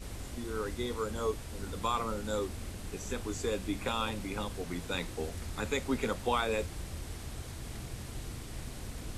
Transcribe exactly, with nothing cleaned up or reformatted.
I gave her a note, and at the bottom of the note, it simply said, be kind, be humble, be thankful. I think we can apply that